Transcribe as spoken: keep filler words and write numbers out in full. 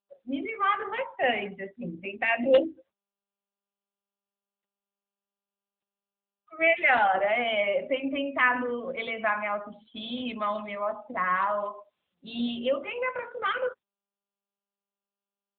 me mimado bastante, assim, tentado melhor, é, tenho tentado elevar minha autoestima, o meu astral, e eu tenho me aproximado